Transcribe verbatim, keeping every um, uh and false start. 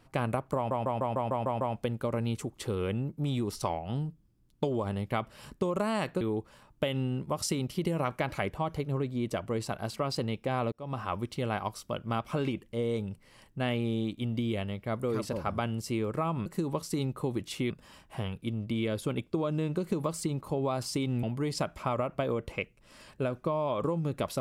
การรับรองรองรองรองรองรองรองรองเป็นกรณีฉุกเฉินมีอยู่สองตัวนะครับตัวแรกก็คือเป็นวัคซีนที่ได้รับการถ่ายทอดเทคโนโลยีจากบริษัท AstraZeneca แล้วก็มหาวิทยาลัยออกซฟอร์ดมาผลิตเองในอินเดียนะครับโดยสถาบันซีรัมคือวัคซีนโควิดชิลด์แห่งอินเดียส่วนอีกตัวหนึ่งก็คือวัคซีนโควาซินของบริษัทภารัตไบโอเทคแล้วก็ร่วมมือกับ